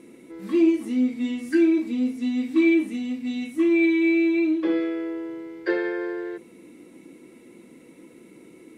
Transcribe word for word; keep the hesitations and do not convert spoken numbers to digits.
Visi, visi, visi, visi, visi.